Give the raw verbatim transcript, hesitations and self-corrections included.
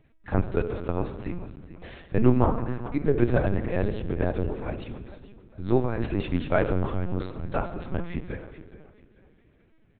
kannst du etwas daraus ziehen. Wenn du magst, gib mir bitte eine ehrliche Bewertung auf iTunes. So weiß ich, wie ich weitermachen muss, und das ist mein Feedback.